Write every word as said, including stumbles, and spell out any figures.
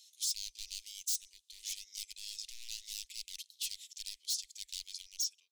kusádla navíc, nebo to, že někde je zrovna nějaký dortíček, který prostě k té kávě zrovna sedl.